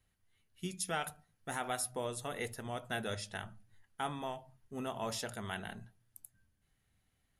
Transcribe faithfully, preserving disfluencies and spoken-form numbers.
هیچوقت به هوسبازها اعتماد نداشتم اما اونا عاشق منن.